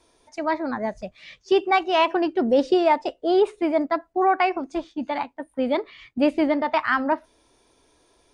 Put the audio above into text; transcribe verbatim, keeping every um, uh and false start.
শোনা যাচ্ছে শীত নাকি এখন একটু বেশি আছে। এই সিজনটা পুরোটাই হচ্ছে শীতের একটা সিজন, যে সিজনটাতে আমরা